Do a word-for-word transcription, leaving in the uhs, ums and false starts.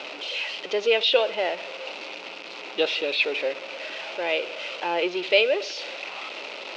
Does he have short hair? Yes, he has short hair. Right. Uh, is he famous?